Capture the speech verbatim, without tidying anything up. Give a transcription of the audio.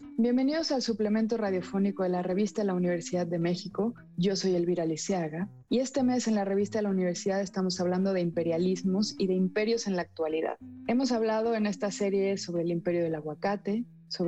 Bienvenidos al suplemento radiofónico de la revista de la Universidad de México. Yo soy Elvira Liceaga y este mes en la revista de la Universidad estamos hablando de imperialismos y de imperios en la actualidad. Hemos hablado en esta serie sobre el imperio del aguacate, sobre